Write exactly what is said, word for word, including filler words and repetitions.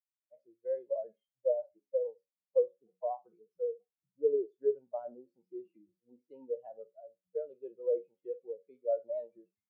actually very large dust that settles close to the property. And so really it's driven by nuisance issues. We seem to have a, a fairly good relationship with feed yard managers